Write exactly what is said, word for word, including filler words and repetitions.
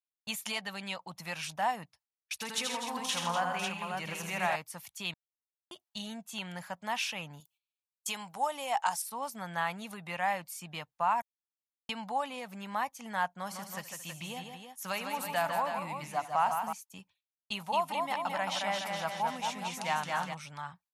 Исследования утверждают, что чем лучше молодые люди разбираются в теме и интимных отношений, тем более осознанно они выбирают себе пару, тем более внимательно относятся к себе, своему здоровью и безопасности и вовремя обращаются за помощью, если она нужна.